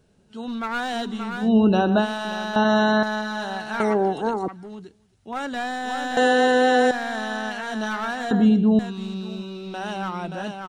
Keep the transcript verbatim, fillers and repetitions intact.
أنتم عابدون ما أعبد ولا أنا عابد ما عبدتم